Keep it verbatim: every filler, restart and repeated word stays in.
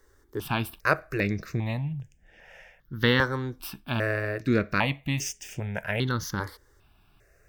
Das heißt Ablenkungen, während äh, du dabei bist von einer Sache.